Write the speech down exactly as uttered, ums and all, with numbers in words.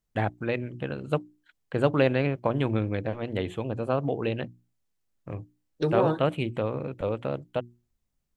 đạp lên cái dốc, cái dốc lên đấy có nhiều người người ta mới nhảy xuống, người ta dắt bộ lên đấy. Ừ. Đúng tớ rồi. tớ thì tớ tớ tớ, tớ